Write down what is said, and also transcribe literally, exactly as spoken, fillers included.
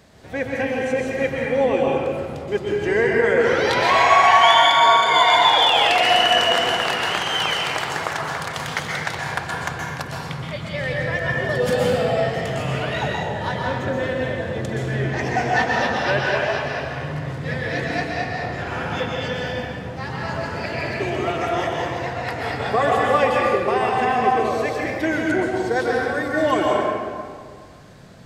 fifteen six fifty-one, Mister Jerry Gray. Hey Jerry, try not to look good. I put your hand in your face. First place is combined time of sixty-two point seven three one.